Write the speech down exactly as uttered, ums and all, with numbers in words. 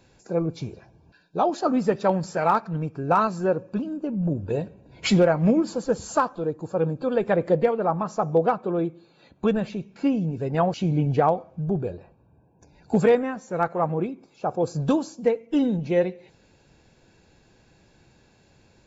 Strălucire. La ușa lui zăcea un sărac numit Lazar, plin de bube, și dorea mult să se sature cu fărâmiturile care cădeau de la masa bogatului, până și câini veneau și îi lingeau bubele. Cu vremea, săracul a murit și a fost dus de îngeri